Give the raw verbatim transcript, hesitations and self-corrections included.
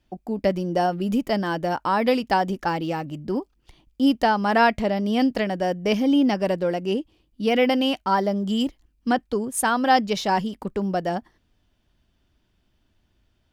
ಒಕ್ಕೂಟದಿಂದ ವಿಧಿತನಾದ ಆಡಳಿತಾಧಿಕಾರಿಯಾಗಿದ್ದು, ಈತ ಮರಾಠರ ನಿಯಂತ್ರಣದ ದೆಹಲಿ ನಗರದೊಳಗೆ ಎರಡನೇ ಆಲಂಗೀರ್ ಮತ್ತು ಸಾಮ್ರಾಜ್ಯಶಾಹಿ ಕುಟುಂಬದ